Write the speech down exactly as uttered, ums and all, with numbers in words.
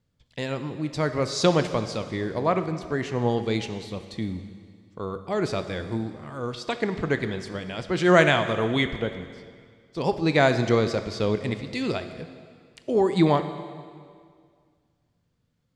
And um, we talked about so much fun stuff here. A lot of inspirational, motivational stuff, too, for artists out there who are stuck in predicaments right now, especially right now, that are weird predicaments. So hopefully you guys enjoy this episode, and if you do like it, or you want